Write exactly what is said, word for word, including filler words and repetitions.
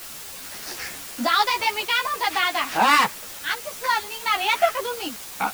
जाऊ द्या ते मी काय म्हणतात दादा. आमची सहल निघणार येता का तुम्ही?